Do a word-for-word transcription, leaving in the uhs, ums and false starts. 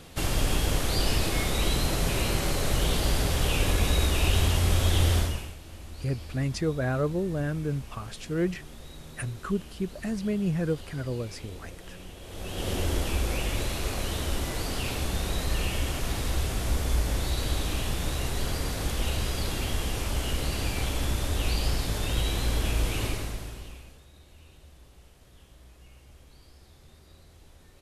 He had plenty of arable land and pasturage, and could keep as many head of cattle as he liked.